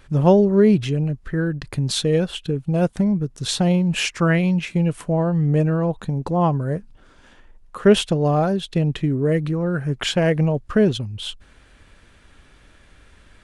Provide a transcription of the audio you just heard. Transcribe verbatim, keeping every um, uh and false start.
The whole region appeared to consist of nothing but the same strange uniform mineral conglomerate, crystallized into regular hexagonal prisms.